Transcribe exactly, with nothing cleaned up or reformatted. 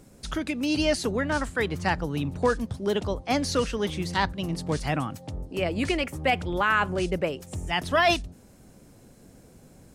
It's Crooked Media, so we're not afraid to tackle the important political and social issues happening in sports head-on. Yeah, you can expect lively debates. That's right.